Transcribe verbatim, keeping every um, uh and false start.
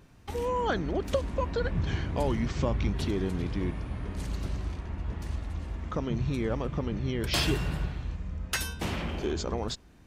Come on, what the fuck did I... Oh, you fucking kidding me, dude. Come in here. I'm gonna come in here. Shit. This, I don't want to...